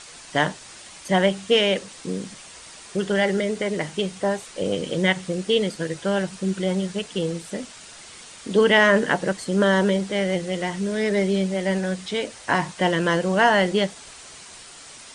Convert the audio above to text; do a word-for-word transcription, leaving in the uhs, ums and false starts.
¿tá? Sabes que mm, culturalmente en las fiestas eh, en Argentina y sobre todo los cumpleaños de quince duran aproximadamente desde las nueve diez de la noche hasta la madrugada del día